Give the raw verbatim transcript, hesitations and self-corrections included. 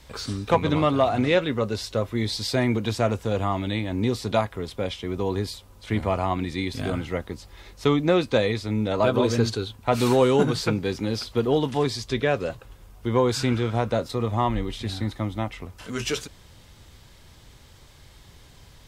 Copy the Mudlark and the Everly Brothers stuff we used to sing, but just had a third harmony, and Neil Sedaka especially, with all his three-part yeah. harmonies he used to yeah. do on his records. So in those days, and uh, like Robin Sisters had the Roy Orbison business, but all the voices together, we've always seemed to have had that sort of harmony, which just yeah. seems comes naturally. It was just